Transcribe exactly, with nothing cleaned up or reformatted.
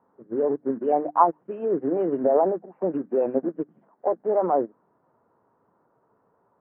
kuziya kuti ndiyani. Asi zvinezvi ndava nekufungidzira nekuti opera mazita